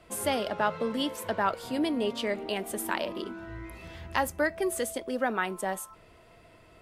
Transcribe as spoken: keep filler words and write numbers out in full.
say about beliefs about human nature and society. As Burke consistently reminds us,